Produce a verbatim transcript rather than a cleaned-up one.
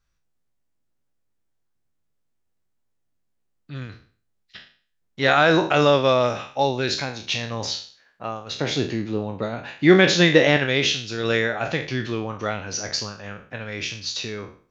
Mm. Yeah, I I love uh, all of those kinds of channels, um, especially Three Blue One Brown. You were mentioning the animations earlier. I think Three Blue One Brown has excellent anim- animations too.